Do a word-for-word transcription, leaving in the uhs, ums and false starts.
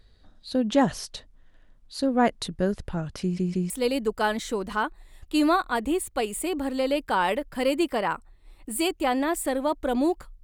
So just. So write to both parties. असलेले दुकान शोधा किंवा आधीच पैसे भरलेले कार्ड खरेदी करा जे त्यांना सर्व प्रमुख